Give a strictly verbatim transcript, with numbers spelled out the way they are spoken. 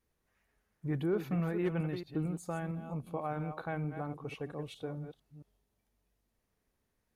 Wir dürfen nur eben nicht blind sein und vor allem keinen Blankoscheck ausstellen.